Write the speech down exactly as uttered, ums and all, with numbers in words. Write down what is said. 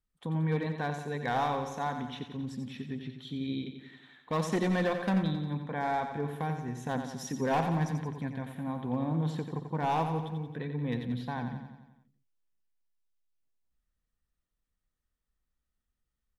tu não me orientasse legal, sabe? Tipo, no sentido de que qual seria o melhor caminho para eu fazer, sabe? Se eu segurava mais um pouquinho até o final do ano ou se eu procurava outro emprego mesmo, sabe?